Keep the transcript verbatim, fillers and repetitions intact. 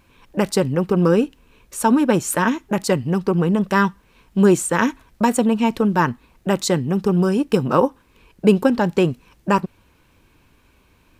đạt chuẩn nông thôn mới, sáu mươi bảy xã đạt chuẩn nông thôn mới nâng cao, mười xã, ba trăm lẻ hai thôn bản đạt chuẩn nông thôn mới kiểu mẫu. Bình quân toàn tỉnh đạt